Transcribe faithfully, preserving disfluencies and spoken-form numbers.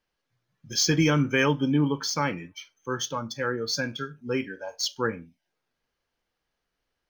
The city unveiled the new-look signage, first Ontario Centre, later that spring.